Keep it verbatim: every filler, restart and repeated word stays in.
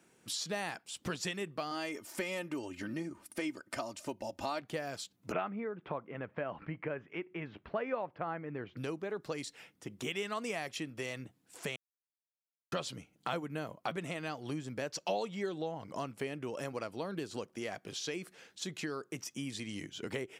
Snaps, presented by FanDuel, your new favorite college football podcast. But I'm here to talk N F L because it is playoff time and there's no better place to get in on the action than FanDuel. Trust me, I would know. I've been handing out losing bets all year long on FanDuel, and what I've learned is, look, the app is safe, secure, it's easy to use, okay?